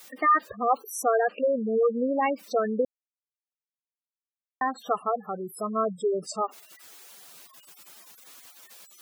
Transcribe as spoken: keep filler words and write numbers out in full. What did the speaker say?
त्यहाँ थप सडकले मोर्नीलाई चण्डी शहरहरूसँग जोड्छ।